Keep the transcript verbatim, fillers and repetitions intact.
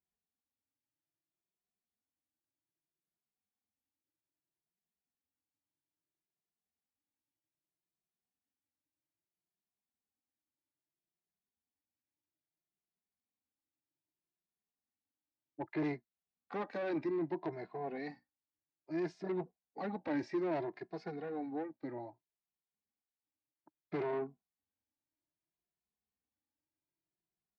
Ok, creo que ahora entiendo un poco mejor, ¿eh? Es algo, algo parecido a lo que pasa en Dragon Ball, pero, pero